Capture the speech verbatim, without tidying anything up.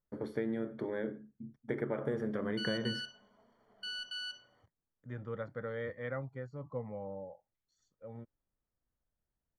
Costeño, ¿tú eh, de qué parte de Centroamérica eres? de Honduras, pero e- era un queso como un